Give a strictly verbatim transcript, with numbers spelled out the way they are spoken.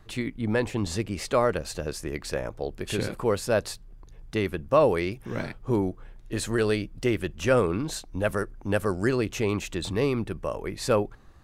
You, you mentioned Ziggy Stardust as the example because, sure. of course, that's David Bowie, right. who is really David Jones, never never really changed his name to Bowie. So